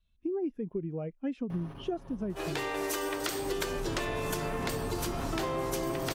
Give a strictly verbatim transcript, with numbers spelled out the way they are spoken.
He may think what he likes. I shall do just as I choose.